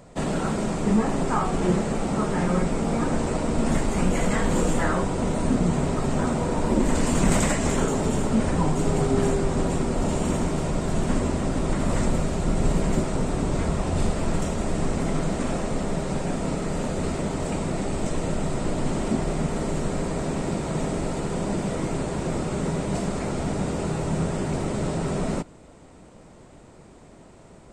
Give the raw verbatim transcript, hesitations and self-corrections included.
The next stop is Hokkaido